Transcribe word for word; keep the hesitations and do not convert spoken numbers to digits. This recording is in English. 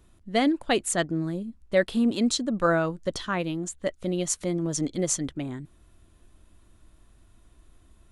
Then, quite suddenly, there came into the burrow the tidings that Phineas Finn was an innocent man.